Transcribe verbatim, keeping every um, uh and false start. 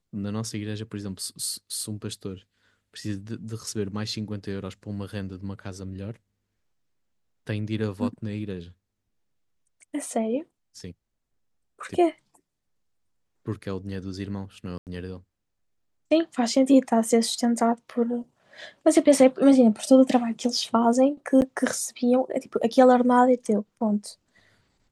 na nossa igreja, por exemplo, se, se- se um pastor precisa de, de receber mais cinquenta euros para uma renda de uma casa melhor, tem de ir a voto na igreja. É sério? Sim, Porquê? porque é o dinheiro dos irmãos, não é o dinheiro dele. Sim, faz sentido, está a ser sustentado por. Mas eu pensei, imagina, por todo o trabalho que eles fazem, que, que recebiam, é tipo, aquele ordenado é teu, ponto.